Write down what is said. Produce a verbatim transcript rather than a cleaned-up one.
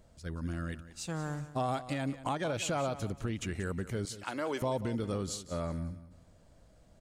They were married. Sure. Uh, and I got a shout out to the preacher here, because I know we've all been to those um,